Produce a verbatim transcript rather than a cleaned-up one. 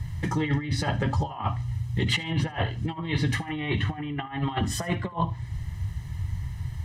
quickly reset the clock. It changed that. Normally it's a twenty-eight, twenty-nine month cycle.